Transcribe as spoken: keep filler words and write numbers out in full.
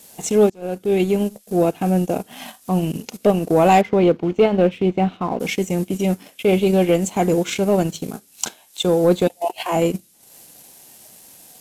其实我觉得对英国他们的嗯本国来说也不见得是一件好的事情，毕竟这也是一个人才流失的问题嘛。就我觉得还